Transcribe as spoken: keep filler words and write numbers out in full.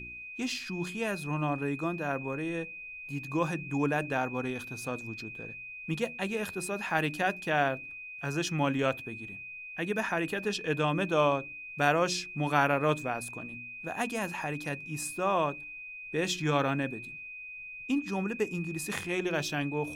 یه شوخی از رونالد ریگان درباره دیدگاه دولت درباره اقتصاد وجود داره. میگه اگه اقتصاد حرکت کرد ازش مالیات بگیرین، اگه به حرکتش ادامه داد براش مقررات وضع کنین و اگه از حرکت ایستاد بهش یارانه بدین. این جمله به انگلیسی خیلی قشنگ و